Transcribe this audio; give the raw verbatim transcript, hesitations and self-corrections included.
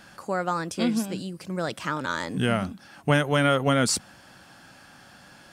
core volunteers mm-hmm. that you can really count on. Yeah. Mm-hmm. When when a when a